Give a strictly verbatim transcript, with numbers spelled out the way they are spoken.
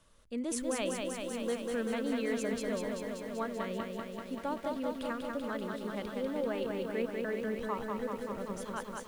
In this, In this way, way, he lived for many years until, one night, he thought that he would count the money he had hidden away in a great earthen pot under the floor of his hut.